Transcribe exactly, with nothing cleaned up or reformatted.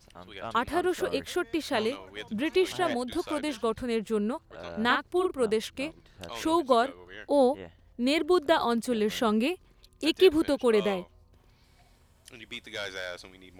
আঠারোশো একষট্টি সালে ব্রিটিশরা মধ্যপ্রদেশ গঠনের জন্য নাগপুর প্রদেশকে সৌগর ও নেরবুদ্দা অঞ্চলের সঙ্গে একীভূত করে দেয়।